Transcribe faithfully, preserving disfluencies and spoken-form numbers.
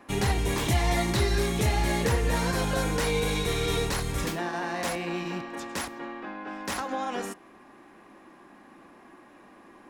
Can you get enough of me tonight? I wanna